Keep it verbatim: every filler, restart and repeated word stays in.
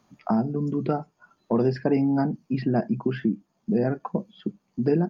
ahaldunduta ordezkariengan isla ikusi beharko dela